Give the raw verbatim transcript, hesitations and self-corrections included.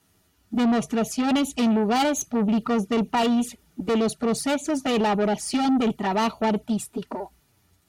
Demostraciones en lugares públicos del país de los procesos de elaboración del trabajo artístico.